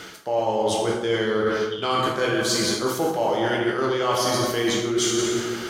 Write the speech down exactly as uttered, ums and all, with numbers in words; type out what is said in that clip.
falls with their non-competitive season, or football, you're in your early off-season phase, you go to